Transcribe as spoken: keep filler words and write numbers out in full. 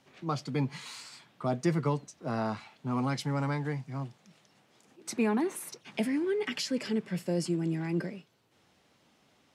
Must have been quite difficult. Uh, no one likes me when I'm angry. You know. To be honest, everyone actually kind of prefers you when you're angry.